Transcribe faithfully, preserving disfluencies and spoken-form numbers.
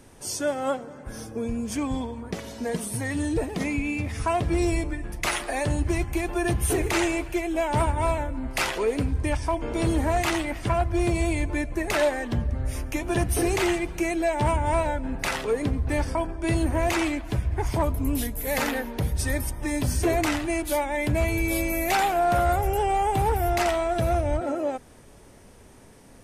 ونجومك نزل لي حبيبة قلبي كبرت فيك العام، وانت حب الهي حبيبة قلبي كبرت فيك العام، وانت حب الهي حضنك انا شفت الجنة بعينيا.